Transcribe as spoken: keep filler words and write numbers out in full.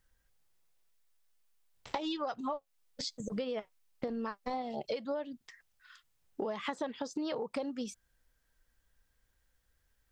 ايوه، ما هو مش زوجيه، كان معاه ادوارد وحسن حسني، وكان بي